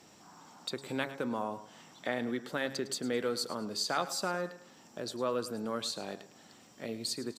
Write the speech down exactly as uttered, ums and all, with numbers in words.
to connect them all, and we planted tomatoes on the south side as well as the north side. And you can see the